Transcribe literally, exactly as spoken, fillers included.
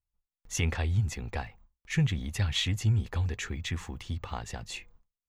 掀开窨井盖，顺着一架十几米高的垂直扶梯爬下去，